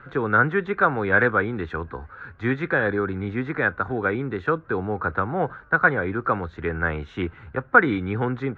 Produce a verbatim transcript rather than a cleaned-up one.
を何十時間もやればいいんでしょと、じゅうじかんやるよりにじゅうじかんやった方がいいんでしょって思う方も中にはいるかもしれないし、やっぱり日本人